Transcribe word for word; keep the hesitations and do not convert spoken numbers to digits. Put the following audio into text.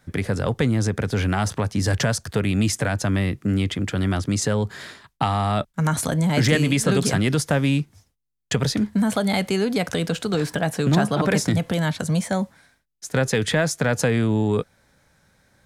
prichádza o peniaze, pretože nás platí za čas, ktorý my strácame niečím, čo nemá zmysel. A, a následne aj žiadny výsledok ľudia sa nedostaví. Čo prosím? Následne aj tí ľudia, ktorí to študujú, strácajú no, čas, lebo keď to neprináša zmysel. Strácajú čas, strácajú